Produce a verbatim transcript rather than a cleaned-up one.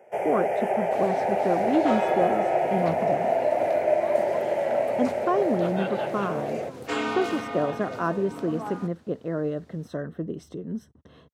or to progress with their reading skills in academics. And finally, number five, social skills are obviously a significant area of concern for these students.